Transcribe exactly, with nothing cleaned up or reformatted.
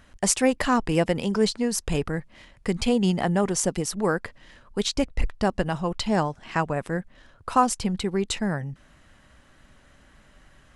a stray copy of an English newspaper containing a notice of his work, which Dick picked up in a hotel, however, caused him to return.